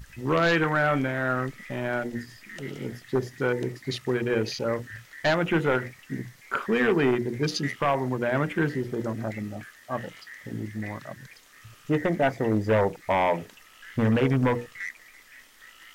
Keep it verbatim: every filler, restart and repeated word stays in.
right around there, and it's just uh, it's just what it is. So amateurs are clearly, the distance problem with amateurs is they don't have enough of it. They need more of it. Do you think that's a result of, you know, maybe most